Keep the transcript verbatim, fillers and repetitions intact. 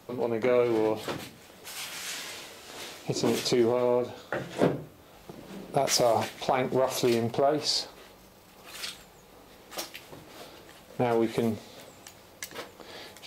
Don't want to go, or hitting it too hard. That's our plank roughly in place. Now we can